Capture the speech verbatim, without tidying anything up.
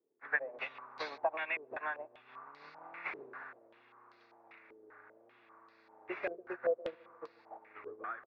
उतरना नहीं उतरना नहीं ठीक है।